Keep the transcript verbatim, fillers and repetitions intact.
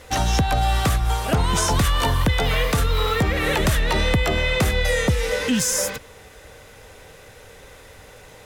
ist